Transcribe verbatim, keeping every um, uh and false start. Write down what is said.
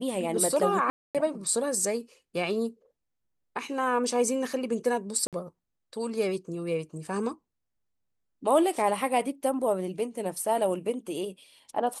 فيها يعني ما بيبصوا لها، تلوث. عارفه بقى بيبصوا لها ازاي؟ يعني احنا مش عايزين نخلي بنتنا تبص بره، تقول يا ريتني ويا ريتني، فاهمه؟ ما اقول لك على حاجه، دي بتنبع من البنت نفسها. لو البنت ايه، انا